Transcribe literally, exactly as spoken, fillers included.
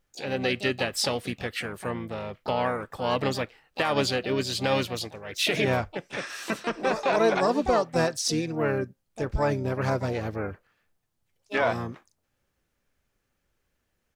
And then they did that selfie picture from the bar or club, and I was like, that was it. It was his nose wasn't the right shape. Yeah. What I love about that scene where they're playing Never Have I Ever. Yeah. Um,